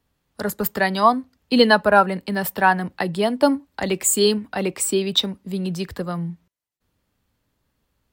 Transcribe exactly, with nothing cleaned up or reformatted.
распространен или направлен иностранным агентом Алексеем Алексеевичем Венедиктовым.